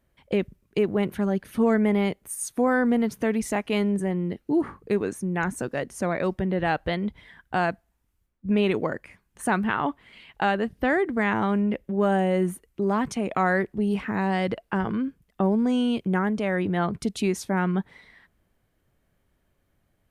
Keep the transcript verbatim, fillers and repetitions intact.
It it went for like four minutes, four minutes, thirty seconds, and ooh, it was not so good. So I opened it up and uh, made it work somehow. Uh, the third round was latte art. We had um, only non-dairy milk to choose from.